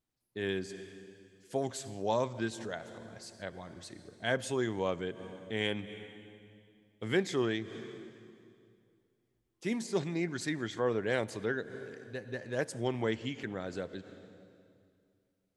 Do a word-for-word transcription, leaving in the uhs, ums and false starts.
is folks love this draft class at wide receiver. Absolutely love it. And eventually, teams still need receivers further down. So they're that, that, that's one way he can rise up is